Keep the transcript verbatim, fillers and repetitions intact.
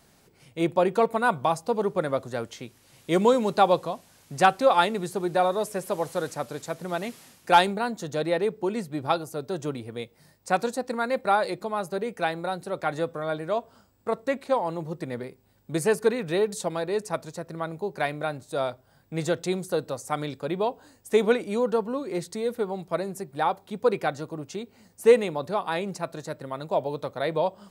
ଏହି ପରିକଳ୍ପନା ବାସ୍ତବ ରୂପ ନେବାକୁ ଯାଉଛି। ଏମଓୟୁ ମୁତାବକ ଜାତୀୟ ଆଇନ ବିଶ୍ୱବିଦ୍ୟାଳୟର ଶେଷ ବର୍ଷର ଛାତ୍ରଛାତ୍ରୀମାନେ କ୍ରାଇମବ୍ରାଞ୍ଚ ଜରିଆରେ पुलिस विभाग सहित जोड़ी हेबे। छात्रछात्री प्राय एक मास धरी क्राइमब्रांचर कार्यप्रणालीर प्रत्यक्ष अनुभूति नेबे। विशेषकर रेड समय छात्रछात्री मानकु क्राइमब्रांच निज टीम सहित सामिल करिबो। सेहिभଳି ईओडब्ल्यू एसटीएफ एवं फॉरेंसिक लैब किपरि कार्य करुछि से नै मध्य आईन छात्रछात्री मानकु अवगत कराइबो